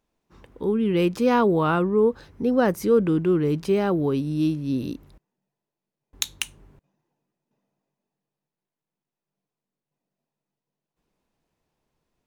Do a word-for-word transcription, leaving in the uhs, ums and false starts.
Orí rẹ̀ jẹ́ àwọ̀ aró nígbà tí òdòdó rẹ̀ jẹ́ àwọ̀ ìyeyè.